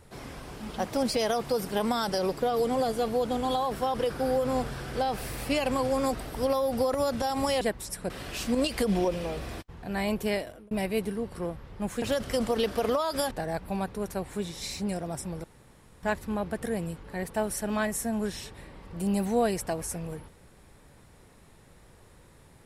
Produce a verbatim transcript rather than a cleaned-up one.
Atunci erau toți grămadă, lucrau unul la zavod, unul la o fabrică, unul la fermă, unul la ogorod, dar muie și nică bun nu. Înainte lumea avea de lucru, nu fugit câmpurile părloagă, dar acum toți au fugit și ne-au rămas mult. Practic numai bătrânii, care stau sărmani singuri și din nevoie stau singuri.